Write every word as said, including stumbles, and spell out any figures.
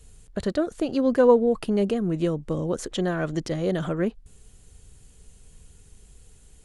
But I don't think you will go a-walking again with your beau at such an hour of the day in a hurry.